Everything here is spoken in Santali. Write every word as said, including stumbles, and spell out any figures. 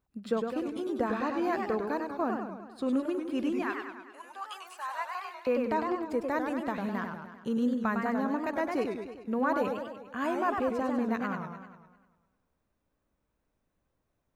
ᱡᱚᱠᱷᱚᱱ ᱤᱧ ᱰᱟᱦᱟᱨ ᱨᱮᱭᱟᱜ ᱫᱚᱠᱟᱱ ᱠᱷᱚᱱ ᱥᱩᱱᱩᱢᱤᱧ ᱠᱤᱨᱤᱧᱟ ᱩᱱᱫᱚ ᱤᱧ ᱥᱟᱨᱟ ᱜᱷᱟᱹᱲᱤᱡ ᱴᱮᱱᱴᱟᱦᱩᱠ ᱪᱮᱛᱟᱱ ᱨᱤᱧ ᱛᱟᱦᱮᱱᱟ᱾ ᱤᱧᱤᱧ ᱯᱟᱸᱡᱟ ᱧᱟᱢ ᱟᱠᱟᱫᱟ ᱡᱮ ᱱᱚᱣᱟ ᱨᱮ ᱟᱭᱢᱟ ᱵᱷᱮᱡᱟᱞ ᱢᱮᱱᱟᱜᱼᱟ᱾